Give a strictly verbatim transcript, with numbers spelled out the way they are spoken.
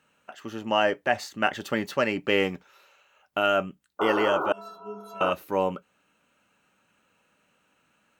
which was my best match of twenty twenty, being um, Ilya versus Walter from